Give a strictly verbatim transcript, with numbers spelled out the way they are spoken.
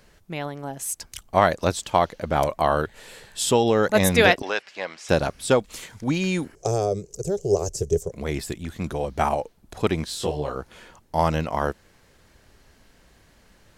mailing list. All right, let's talk about our solar let's and lithium setup. So we um, there are lots of different ways that you can go about putting solar on an R V.